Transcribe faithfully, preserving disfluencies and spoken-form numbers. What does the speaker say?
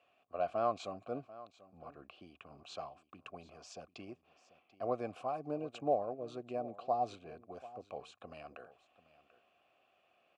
"But I found something," muttered he to himself between his set teeth, and within five minutes more was again closeted with the post commander.